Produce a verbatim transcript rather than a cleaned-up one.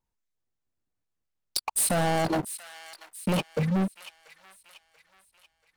ف